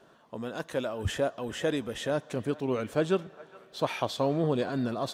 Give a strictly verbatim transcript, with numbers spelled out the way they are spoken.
ومن أكل أو أو شرب شاكا في طلوع الفجر صح صومه، لأن الأصل